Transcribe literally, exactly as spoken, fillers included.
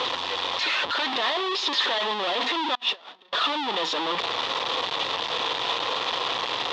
Her diaries describing life in Russia under communism